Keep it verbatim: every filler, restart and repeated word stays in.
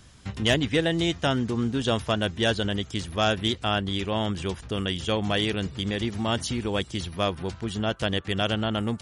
Ny any ivelany tandomindozany fanabiazana ny ankizivavy any Iran amizao fotoana izao mahery ny dimy arivo mantsy ireo ankizivavy voapozina tany ampianarana nanomboka